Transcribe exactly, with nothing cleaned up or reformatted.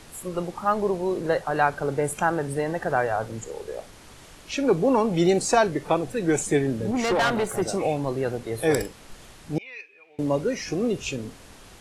aslında bu kan grubuyla alakalı beslenme bize ne kadar yardımcı oluyor? Şimdi bunun bilimsel bir kanıtı gösterilmedi. Bu neden bir seçim kadar olmalı ya da diye soruyorum. Evet. Niye olmadı? Şunun için